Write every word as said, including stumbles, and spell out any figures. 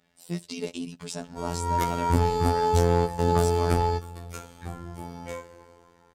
fifty to eighty percent less than other high-end furniture, for the most part.